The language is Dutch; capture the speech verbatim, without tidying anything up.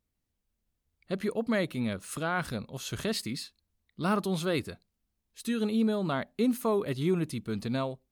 Heb je opmerkingen, vragen of suggesties? Laat het ons weten. Stuur een e-mail naar info at unity punt n l